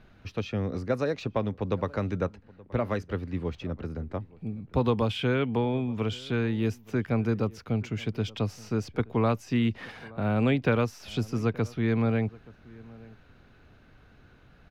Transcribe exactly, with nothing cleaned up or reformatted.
Czy to się zgadza? Jak się panu podoba kandydat Prawa i Sprawiedliwości na prezydenta? Podoba się, bo wreszcie jest kandydat, skończył się też czas spekulacji, no i teraz wszyscy zakasujemy rękę.